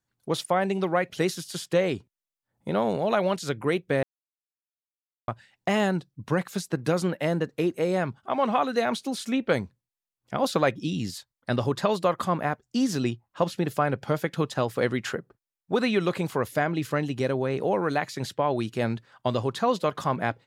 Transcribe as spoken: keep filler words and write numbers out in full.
was finding the right places to stay. You know, all I want is a great bed and breakfast that doesn't end at eight a.m. I'm on holiday, I'm still sleeping. I also like ease, and the Hotels dot com app easily helps me to find a perfect hotel for every trip. Whether you're looking for a family-friendly getaway or a relaxing spa weekend, on the Hotels dot com app,